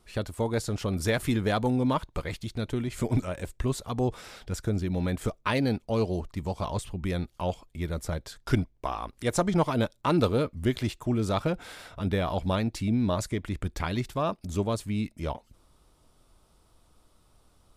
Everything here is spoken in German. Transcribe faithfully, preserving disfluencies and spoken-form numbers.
Ich hatte vorgestern schon sehr viel Werbung gemacht, berechtigt natürlich, für unser F Plus Abo. Das können Sie im Moment für einen Euro die Woche ausprobieren, auch jederzeit kündbar. Jetzt habe ich noch eine andere, wirklich coole Sache, an der auch mein Team maßgeblich beteiligt war. Sowas wie, ja,